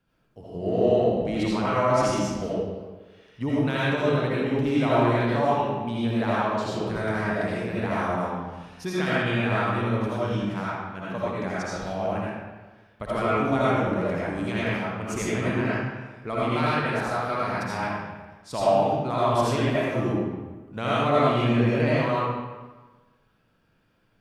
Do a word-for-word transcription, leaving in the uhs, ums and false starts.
โอ้โหปีสองพันห้าร้อยสี่สิบหกยุคนั้นก็จะเป็นยุคที่เรายังต้องมีเงินดาวน์สู่ธนาคารแต่เงินดาวน์ซึ่งการมีเงินดาวน์นี่มันก็ดีครับมันก็เป็นการสะท้อนปัจจุบันเราพูดว่าเราดูอะไรกันดูง่ายครับมันเสียไม่ได้นะเรามีบ้านเป็นหลักทรัพย์ประกันชาติสองเราเอาสลิปให้เขาดูนะว่าเรามีเงินเดือนแน่นอน